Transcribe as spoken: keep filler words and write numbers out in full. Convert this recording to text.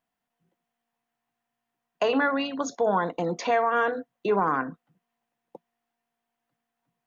Amery was born in Tehran, Iran.